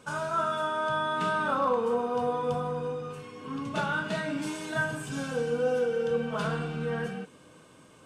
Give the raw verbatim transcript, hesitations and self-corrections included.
Oh, bagai hilang semangat.